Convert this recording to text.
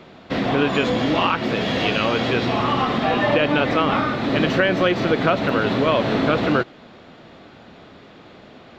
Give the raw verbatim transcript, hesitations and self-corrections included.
because it just locks it, you know, it's just dead nuts on. And it translates to the customer as well, because the customer